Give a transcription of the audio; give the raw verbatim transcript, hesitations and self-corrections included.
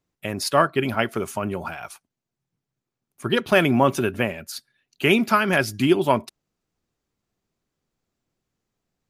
and start getting hyped for the fun you'll have. Forget planning months in advance. Game Time has deals on